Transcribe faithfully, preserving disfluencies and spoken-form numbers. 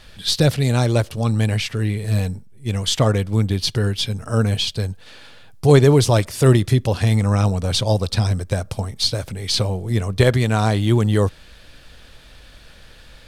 Stephanie and I left one ministry and, you know, started Wounded Spirits in earnest. And boy, there was like thirty people hanging around with us all the time at that point, Stephanie. So, you know, Debbie and I, you and your